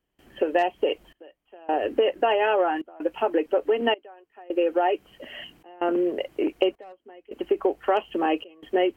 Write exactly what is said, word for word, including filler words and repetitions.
of assets that uh, they, they are owned by the public, but when they don't pay their rates, um, it, it does make it difficult for us to make ends meet.